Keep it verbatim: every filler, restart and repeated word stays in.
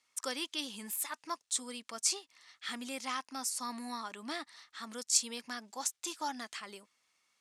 गरी केही हिंसात्मक चोरीपछि हामीले रातमा समूहहरूमा हाम्रो छिमेकमा गस्ती गर्न थाल्यौँ।